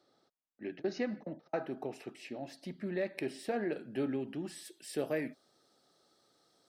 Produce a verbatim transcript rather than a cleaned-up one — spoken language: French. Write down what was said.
Le deuxième contrat de construction stipulait que seule de l'eau douce serait utilisée.